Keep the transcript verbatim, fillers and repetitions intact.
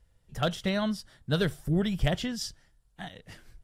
touchdowns, another forty catches. I,